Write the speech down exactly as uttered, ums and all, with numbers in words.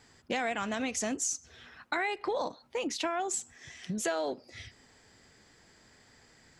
Yeah, right on. That makes sense. All right, cool. Thanks, Charles. Mm-hmm. So